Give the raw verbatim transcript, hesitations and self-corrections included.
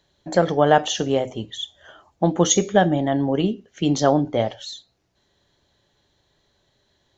als Gulabs soviètics, on possiblement en morí fins a un terç.